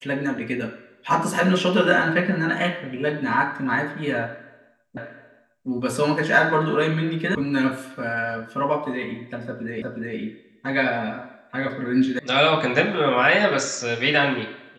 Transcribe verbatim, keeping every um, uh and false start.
في لجنة قبل كده، حتى صاحبنا الشاطر ده أنا فاكر إن أنا آخر لجنة قعدت معاه فيها وبس هو ما كانش قاعد برضه قريب مني كده، كنا في في رابعة ابتدائي ثالثة ابتدائي ابتدائي حاجة حاجة في الرينج ده. لا لا هو كان دايما بيبقى معايا بس بعيد عني،